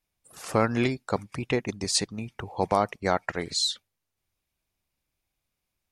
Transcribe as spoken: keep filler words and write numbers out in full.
Fearnley competed in the Sydney to Hobart Yacht Race.